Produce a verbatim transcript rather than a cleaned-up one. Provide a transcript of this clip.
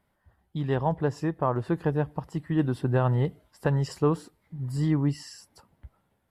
Il est remplacé par le secrétaire particulier de ce dernier, Stanisław Dziwisz.